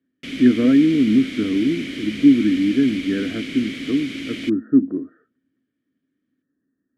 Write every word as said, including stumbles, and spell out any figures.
Yeḍra yiwen n usehwu deg ubrid yellan gar Ḥasan Mesεud akked Tuggut.